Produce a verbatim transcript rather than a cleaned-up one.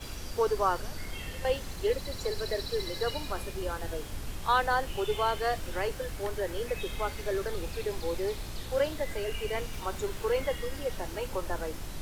பொதுவாக இவை எடுத்துச் செல்வதற்கு மிகவும் வசதியானவை. ஆனால் பொதுவாக ரைபிள் போன்ற நீண்ட துப்பாக்கிகளுடன் ஒப்பிடும்போது குறைந்த செயல்திறன் மற்றும் குறைந்த துல்லியத்தன்மை கொண்டவை.